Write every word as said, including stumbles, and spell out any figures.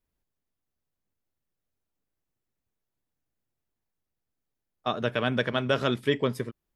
اه ده كمان ده كمان دخل فريكونسي في